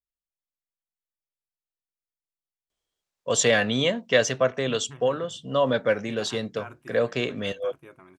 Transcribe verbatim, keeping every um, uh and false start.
Oceanía, que hace parte de los polos. No, me perdí, lo siento. Creo Antártida, que me... Antártida también